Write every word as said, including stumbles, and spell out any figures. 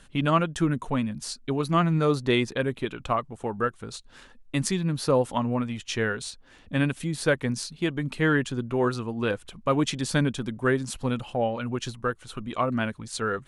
He nodded to an acquaintance. It was not in those days etiquette to talk before breakfast, and seated himself on one of these chairs, and in a few seconds he had been carried to the doors of a lift, by which he descended to the great and splendid hall in which his breakfast would be automatically served.